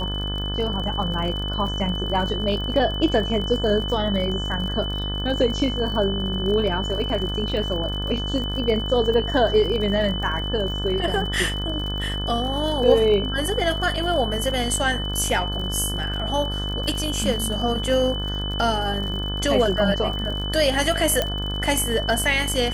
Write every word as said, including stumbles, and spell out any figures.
就好像 online course 这样子，然后就每一个一整天就真的坐在那边一直上课，然后所以其实很无聊。所以我一开始进去的时候，我我一直一边做这个课，一一边在那边打瞌睡这样子。哦，我我们这边的话，因为我们这边算小公司嘛，然后我一进去的时候就，嗯、呃，就我的那个，对，他就开始开始 assign 那些